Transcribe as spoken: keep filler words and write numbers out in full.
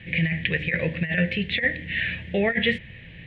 Connect with your Oak Meadow teacher, or just